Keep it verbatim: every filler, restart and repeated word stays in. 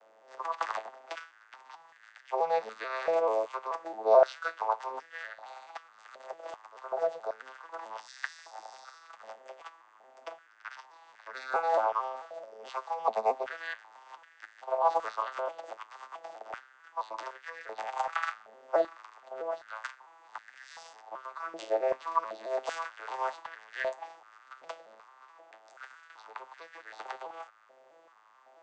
その時の少年の前世をちょっと僕はしっかりとまとめて何かそれがね、あの社交のところでね、あそこさんと遊びを見てみると、はい、これました。こんな感じでね、ちょうどずっとやってましたので、そのことですけど、